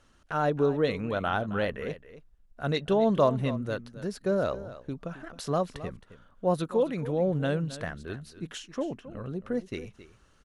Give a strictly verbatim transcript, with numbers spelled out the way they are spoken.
I will ring when I am ready." And it dawned on him that this girl, who perhaps loved him, was, according to all known standards, extraordinarily pretty.